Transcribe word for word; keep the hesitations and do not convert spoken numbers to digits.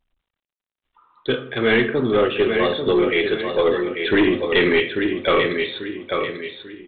The American version was nominated for three Emmy Awards.